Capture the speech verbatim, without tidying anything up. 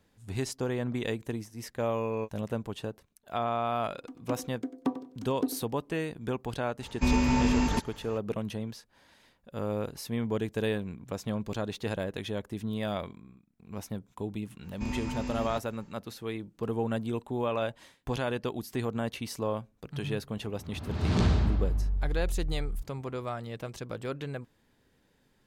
v historii N B A, který získal tenhle ten počet. A vlastně do soboty byl pořád ještě třetí, než ho přeskočil LeBron James uh, svými body, které vlastně on pořád ještě hraje, takže je aktivní a vlastně Kobe nemůže už na to navázat, na, na tu svoji bodovou nadílku, ale pořád je to úctyhodné číslo, protože mm-hmm. skončil vlastně čtvrtý vůbec. A kdo je před ním v tom bodování? Je tam třeba Jordan nebo